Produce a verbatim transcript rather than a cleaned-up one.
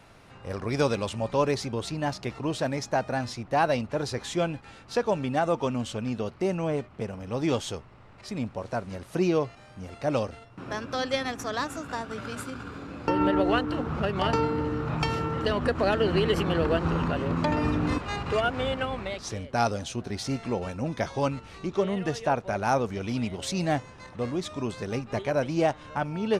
El ruido de los motores y bocinas que cruzan esta transitada intersección se ha combinado con un sonido tenue pero melodioso, sin importar ni el frío ni el calor. Están todo el día en el solazo, está difícil. Pues me lo aguanto, no hay más. Tengo que pagar los biles y me lo aguanto el calor. Tú a mí no me... Sentado en su triciclo o en un cajón y con un destartalado violín y bocina, don Luis Cruz deleita cada día a miles